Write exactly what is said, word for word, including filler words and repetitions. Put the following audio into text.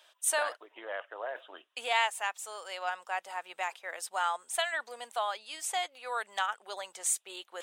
So, back with you after last week. Yes, absolutely. Well, I'm glad to have you back here as well. Senator Blumenthal, you said you're not willing to speak with